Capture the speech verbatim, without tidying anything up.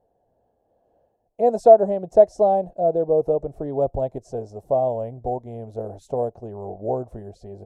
And the Starter Heyman text line, uh, they're both open for you. Wet Blanket says the following: bowl games are historically a reward for your season.